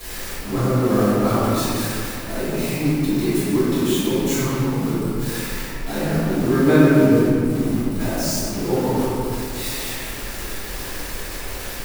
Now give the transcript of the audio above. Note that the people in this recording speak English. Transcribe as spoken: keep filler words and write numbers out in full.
Well, well, officers, I hate to give you additional trouble, but I have to remember